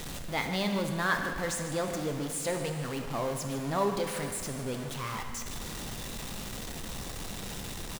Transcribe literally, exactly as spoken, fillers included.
That man was not the person guilty of disturbing her repose made no difference to the big cat.